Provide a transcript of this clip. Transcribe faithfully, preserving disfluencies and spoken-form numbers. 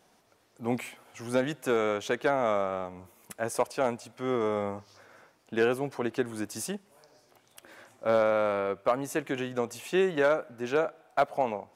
Donc, je vous invite euh, chacun à, à sortir un petit peu euh, les raisons pour lesquelles vous êtes ici. Euh, parmi celles que j'ai identifiées, il y a déjà apprendre.